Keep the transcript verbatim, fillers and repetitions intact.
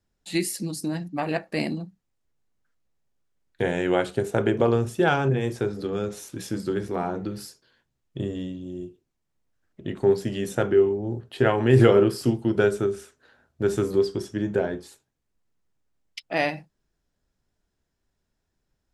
Díssimos, né? Vale a pena. É, eu acho que é saber balancear, né, essas duas, esses dois lados e, e conseguir saber o, tirar o melhor, o suco dessas, dessas duas possibilidades. É.